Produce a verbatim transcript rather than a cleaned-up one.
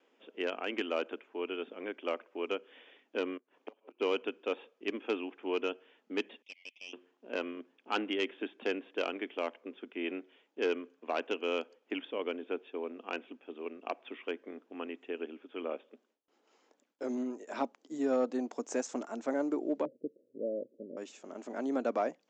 eher eingeleitet wurde, das angeklagt wurde, ähm, doch bedeutet, dass eben versucht wurde, mit ähm, an die Existenz der Angeklagten zu gehen, ähm, weitere Hilfsorganisationen, Einzelpersonen abzuschrecken, humanitäre Hilfe zu leisten. Ähm, habt ihr den Prozess von Anfang an beobachtet? War von euch von Anfang an jemand dabei?